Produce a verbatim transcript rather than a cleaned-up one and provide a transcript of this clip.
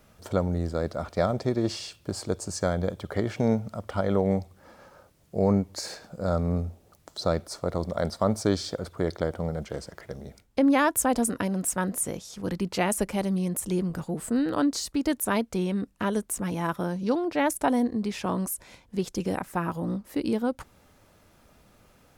Philharmonie seit acht Jahren tätig, bis letztes Jahr in der Education-Abteilung und ähm, seit zweitausendeinundzwanzig als Projektleitung in der Jazz Academy. Im Jahr zweitausendeinundzwanzig wurde die Jazz Academy ins Leben gerufen und bietet seitdem alle zwei Jahre jungen Jazztalenten die Chance, wichtige Erfahrungen für ihre